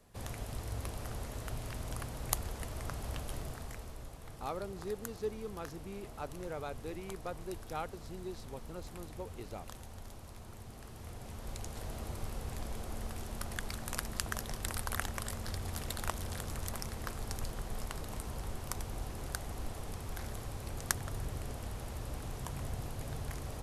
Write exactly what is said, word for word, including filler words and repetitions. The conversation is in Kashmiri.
اورنگزیبنہِ ذٔریعہٕ مذہبی عدم روادٲری بدلہٕ جاٹز ہٕنٛدِس وۄتھنس منٛز گوٚو اضافہٕ۔